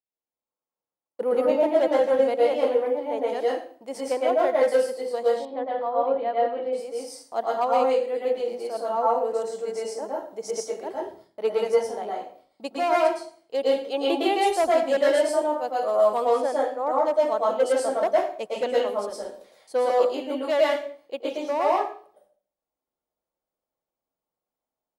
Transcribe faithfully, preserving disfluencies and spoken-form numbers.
Rudimentary method is very elemental in nature. This cannot address this question that how reliable is this, or how accurate is this, or how close to this in the this typical regression line, because it indicates the evaluation of a uh, function, not the formulation of the actual function. So if you look at it, it is not